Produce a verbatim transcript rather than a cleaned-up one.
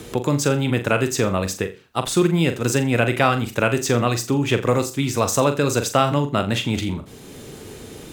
pokoncelními tradicionalisty. Absurdní je tvrzení radikálních tradicionalistů, že proroctví z La Salety lze vztáhnout na dnešní Řím.